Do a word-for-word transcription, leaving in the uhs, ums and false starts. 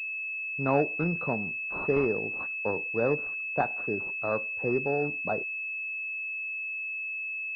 No income, sales, or wealth taxes are payable by